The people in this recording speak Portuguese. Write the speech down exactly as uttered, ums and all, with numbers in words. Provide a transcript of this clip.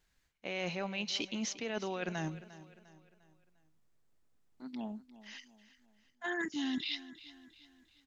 É realmente inspirador, né? Uhum.